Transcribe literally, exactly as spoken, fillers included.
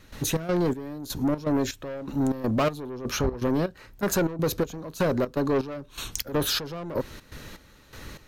Potencjalnie więc może mieć to bardzo duże przełożenie na ceny ubezpieczeń O C, dlatego że rozszerzamy